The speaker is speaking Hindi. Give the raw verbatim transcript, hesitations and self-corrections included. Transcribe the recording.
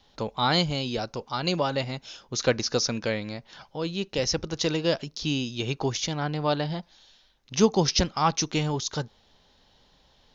तो आए हैं या तो आने वाले हैं, उसका डिस्कशन करेंगे। और ये कैसे पता चलेगा कि यही क्वेश्चन आने वाले हैं? जो क्वेश्चन आ चुके हैं उसका